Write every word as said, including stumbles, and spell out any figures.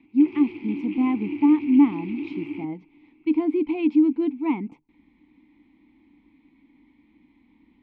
You asked me to bear with that man, she said, because he paid you a good rent.